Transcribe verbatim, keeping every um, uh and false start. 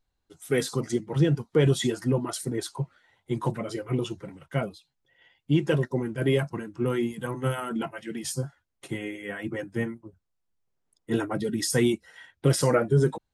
fresco al cien por ciento, pero sí es lo más fresco en comparación a los supermercados. Y te recomendaría, por ejemplo, ir a una, la mayorista, que ahí venden, en la mayorista hay restaurantes de